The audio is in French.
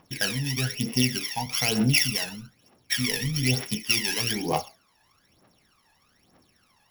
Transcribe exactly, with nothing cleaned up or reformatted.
à l'université de Central Michigan, puis à l'université de l'Iowa.